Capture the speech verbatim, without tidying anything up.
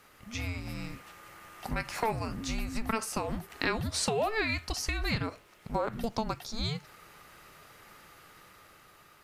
de... Como é que fala? De vibração. É um só e aí tu se vira. Vai botando aqui.